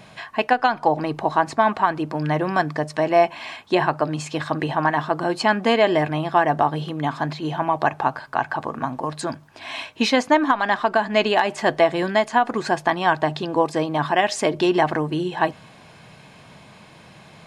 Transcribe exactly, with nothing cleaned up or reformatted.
Հայկական կողմի փոխանցման հանդիպումներում ընդգծվել է Է Հ Կ Մինսկի խմբի համանախագահության դերը Լեռնային Ղարաբաղի հիմնախնդրի համապարփակ կարգավորման գործում։ Հիշեցնեմ, համանախագահների այցը տեղի ունեցավ Ռուսաստանի արտաքին գործերի նախարար Սերգեյ Լավրովի հայտ